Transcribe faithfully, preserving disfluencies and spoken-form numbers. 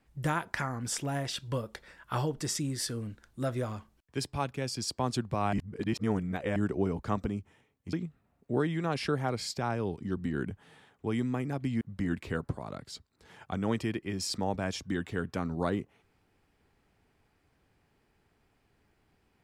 dot com slash book. I hope to see you soon. Love y'all. This podcast is sponsored by Beard Oil Company. Or are you not sure how to style your beard? Well, you might not be using beard care products. Anointed is small batch beard care done right.